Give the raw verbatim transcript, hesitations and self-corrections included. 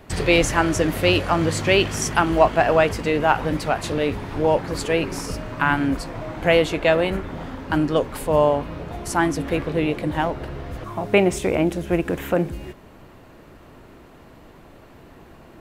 To be his hands and feet on the streets, and what better way to do that than to actually walk the streets and pray as you go in and look for signs of people who you can help. Oh, being a street angel is really good fun.